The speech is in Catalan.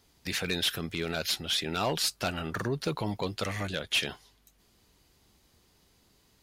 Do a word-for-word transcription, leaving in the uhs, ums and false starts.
Diferents campionats nacionals tant en ruta com contrarellotge.